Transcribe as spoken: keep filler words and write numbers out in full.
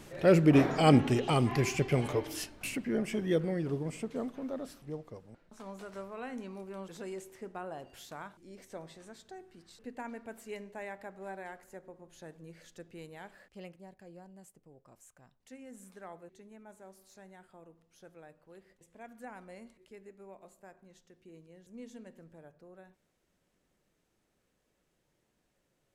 Też byli anty, antyszczepionkowcy. Szczepiłem się jedną i drugą szczepionką, teraz białkową. Są zadowoleni, mówią, że jest chyba lepsza i chcą się zaszczepić. Pytamy pacjenta, jaka była reakcja po poprzednich szczepieniach. Pielęgniarka Joanna Stypułkowska. Czy jest zdrowy, czy nie ma zaostrzenia chorób przewlekłych. Sprawdzamy, kiedy było ostatnie szczepienie, zmierzymy temperaturę.